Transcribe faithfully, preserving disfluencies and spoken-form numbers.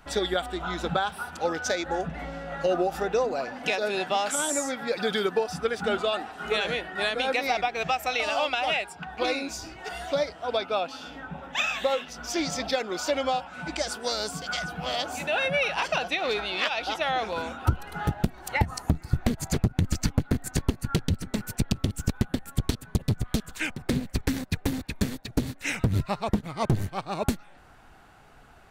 till you have to use a bath or a table or walk through a doorway. Get so through the bus. Kind of with you, you do the bus, the list goes on. You know what I mean? You know what I mean? Get that back of the bus, suddenly, oh, like, oh my God. head. Planes, plane, oh my gosh. Boats, seats in general, cinema, it gets worse, it gets worse. You know what I mean? I can't deal with you, you're actually terrible. Yes.